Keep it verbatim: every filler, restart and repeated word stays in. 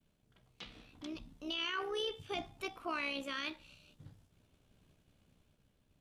N- now we put the corners on.